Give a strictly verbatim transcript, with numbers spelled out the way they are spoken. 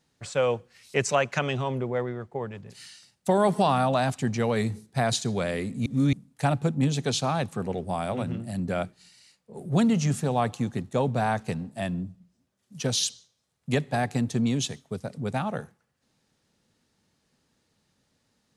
So it's like coming home to where we recorded it. For a while after Joey passed away, you kind of put music aside for a little while. Mm-hmm. And, and uh, when did you feel like you could go back and, and just get back into music with, without her?